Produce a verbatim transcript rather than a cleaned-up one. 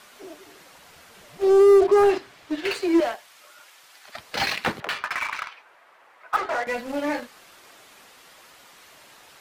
Oh god, did you see that? I'm sorry guys, I'm gonna have